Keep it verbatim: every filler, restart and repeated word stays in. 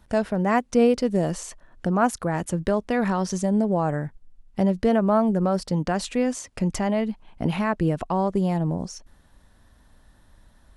though from that day to this the muskrats have built their houses in the water, and have been among the most industrious, contented, and happy of all the animals.